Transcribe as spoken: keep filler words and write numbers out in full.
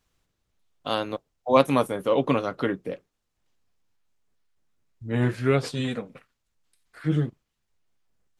あの、ごがつ末のやつは奥野さん来るって。珍しいの。来る。